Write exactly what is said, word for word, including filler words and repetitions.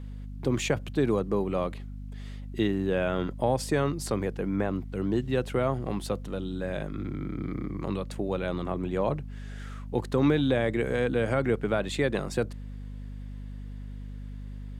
De köpte ju då ett bolag i eh, Asien som heter Mentor Media, tror jag. Omsatte väl eh, om det var två eller en och en halv miljard. Och de är lägre, eller högre upp i värdekedjan. Så att